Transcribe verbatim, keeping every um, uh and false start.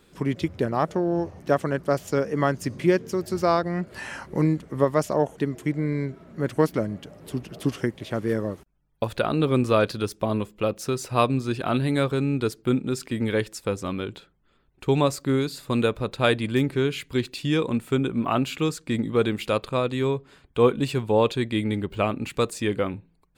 Politik der NATO davon etwas äh, emanzipiert sozusagen und was auch dem Frieden mit Russland zuträglicher wäre. Auf der anderen Seite des Bahnhofplatzes haben sich Anhängerinnen des Bündnis gegen Rechts versammelt. Thomas Göß von der Partei Die Linke spricht hier und findet im Anschluss gegenüber dem Stadtradio deutliche Worte gegen den geplanten Spaziergang.